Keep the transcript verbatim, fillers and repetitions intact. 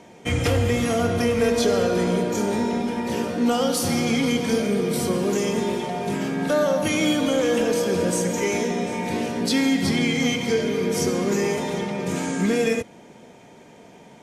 जी जी करूं सोने मेरे